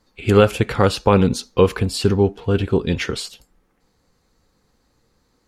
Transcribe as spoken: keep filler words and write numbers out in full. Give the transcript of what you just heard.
He left a correspondence of considerable political interest.